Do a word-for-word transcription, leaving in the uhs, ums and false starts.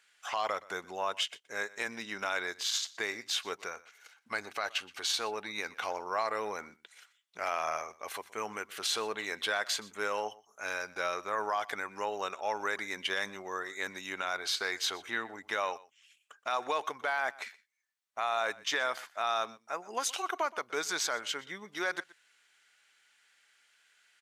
product that launched in the United States with a manufacturing facility in Colorado and uh, a fulfillment facility in Jacksonville. And uh, they're rocking and rolling already in January in the United States. So here we go. Uh, welcome back, uh, Jeff. Um, let's talk about the business side. So you, you had to